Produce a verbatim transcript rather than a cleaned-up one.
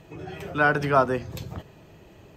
Light जगा दे।